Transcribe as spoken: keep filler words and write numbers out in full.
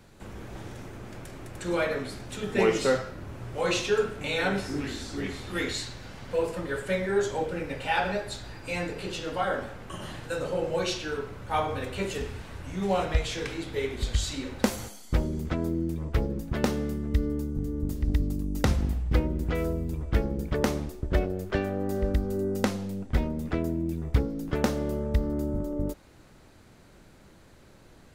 Two items, two things. Moisture. Moisture and grease. grease. Grease. Both from your fingers, opening the cabinets, and the kitchen environment. And then the whole moisture problem in the kitchen, you want to make sure these babies are sealed.